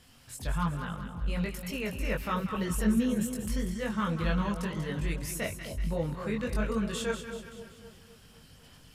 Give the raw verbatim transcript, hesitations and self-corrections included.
Västra Hamnen. Enligt T T fann polisen minst tio handgranater i en ryggsäck. Bombskyddet har undersökt